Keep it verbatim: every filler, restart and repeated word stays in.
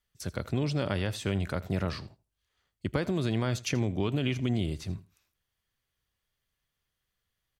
как нужно, а я все никак не рожу. И поэтому занимаюсь чем угодно, лишь бы не этим.